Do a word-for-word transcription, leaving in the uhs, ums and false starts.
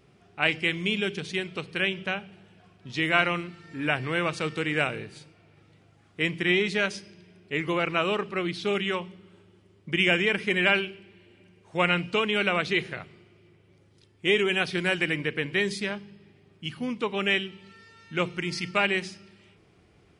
al que en mil ochocientos treinta llegaron las nuevas autoridades, entre ellas el gobernador provisorio brigadier general Juan Antonio Lavalleja, héroe nacional de la independencia, y junto con él los principales